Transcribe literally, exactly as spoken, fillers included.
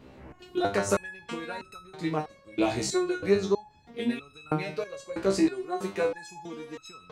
Placas también incluirá el cambio climático y la gestión del riesgo en el ordenamiento de las cuencas hidrográficas de su jurisdicción.